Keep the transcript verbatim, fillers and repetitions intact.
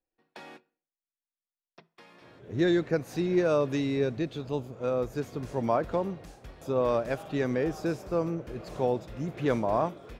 Here you can see uh, the uh, digital uh, system from MYCOM. It's an F D M A system. It's called D P M R.